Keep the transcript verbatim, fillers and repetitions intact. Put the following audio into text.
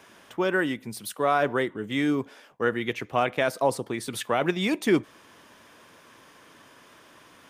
Twitter. You can subscribe, rate, review, wherever you get your podcasts. Also, please subscribe to the YouTube.